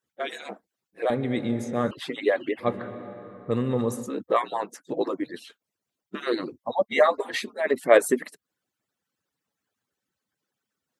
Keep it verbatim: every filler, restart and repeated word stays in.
Herhangi bir insan şey, yani bir hak tanınmaması daha mantıklı olabilir. Hımm. Ama bir yandan şimdi, hani, felsefik